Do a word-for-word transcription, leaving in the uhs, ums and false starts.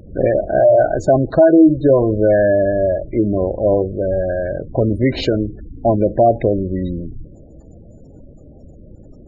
uh, some courage of, uh, you know, of uh, conviction on the part of the